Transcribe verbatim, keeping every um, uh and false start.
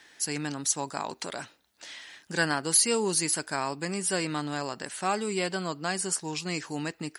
sa imenom svog autora. Granados je uz Isaka Albeniza i Manuela de Fallu jedan od najzaslužnijih umetnika